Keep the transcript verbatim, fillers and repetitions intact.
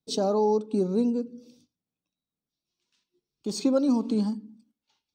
चारों ओर की रिंग किसकी बनी होती है?